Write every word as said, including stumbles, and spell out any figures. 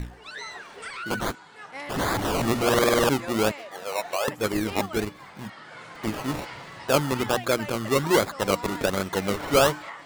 dari hampir bisnis dan menyebabkan gangguan luas pada perjalanan komersial